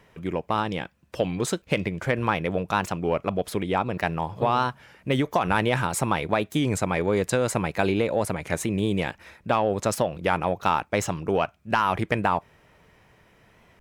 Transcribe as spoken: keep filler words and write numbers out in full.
ยูโรปาเนี่ยผมรู้สึกเห็นถึงเทรนด์ใหม่ในวงการสำรวจระบบสุริยะเหมือนกันเนาะว่าในยุคก่อนหน้านี้หาสมัยไวกิ้งสมัย Voyager สมัย Galileo สมัย Cassini เนี่ยเราจะส่งยานอวกาศไปสำรวจดาวที่เป็นดาว